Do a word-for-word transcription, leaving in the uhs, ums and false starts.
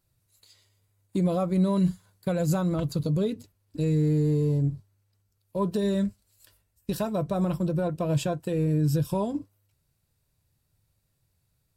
עם הרב ינון קלזן מארצות הברית. עוד שיחה, והפעם אנחנו נדבר על פרשת זכור.